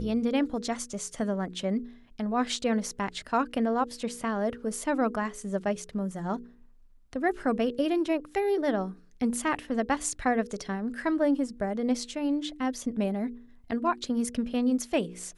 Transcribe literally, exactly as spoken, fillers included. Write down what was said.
He did ample justice to the luncheon, and washed down a spatchcock and a lobster salad with several glasses of iced Moselle. The reprobate ate and drank very little, and sat for the best part of the time crumbling his bread in a strange, absent manner, and watching his companion's face,